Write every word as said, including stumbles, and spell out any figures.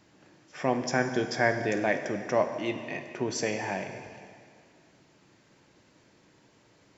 From time to time they like to drop in to say hi.